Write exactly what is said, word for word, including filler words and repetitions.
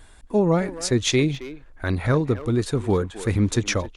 "All right," said she, and held a billet of wood for him to chop.